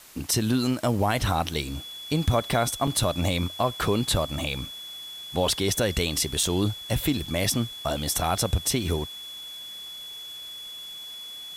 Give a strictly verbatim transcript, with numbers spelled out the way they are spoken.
til lyden af White Hart Lane, en podcast om Tottenham og kun Tottenham. Vores gæster i dagens episode er Philip Madsen og administrator på T H